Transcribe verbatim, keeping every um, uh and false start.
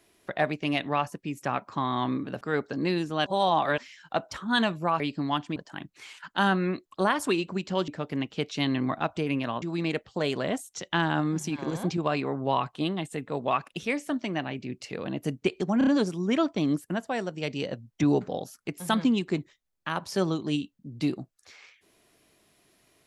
for everything at Rosipes dot com, the group, the newsletter, or a ton of raw. You can watch me at the time. Um, last week, we told you cook in the kitchen and we're updating it all. We made a playlist um, so you could listen to while you were walking. I said, go walk. Here's something that I do too. And it's a one of those little things. And that's why I love the idea of doables. It's mm-hmm. something you could absolutely do.